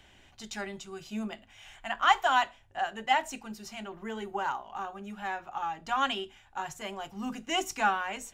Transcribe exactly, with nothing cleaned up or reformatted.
to turn into a human. And I thought uh, that that sequence was handled really well. Uh, when you have uh, Donnie uh, saying, like, look at this, guys,